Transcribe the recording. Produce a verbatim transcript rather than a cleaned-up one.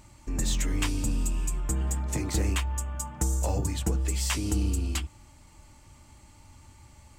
In this dream, things ain't always what they seem.